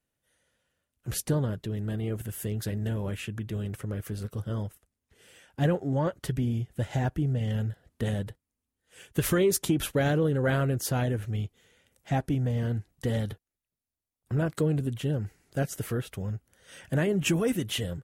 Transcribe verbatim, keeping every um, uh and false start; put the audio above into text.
I'm still not doing many of the things I know I should be doing for my physical health. I don't want to be the happy man dead. The phrase keeps rattling around inside of me. Happy man dead. I'm not going to the gym. That's the first one. And I enjoy the gym.